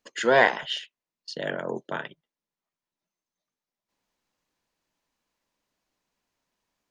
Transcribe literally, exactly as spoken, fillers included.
"Trash," Sarah opined.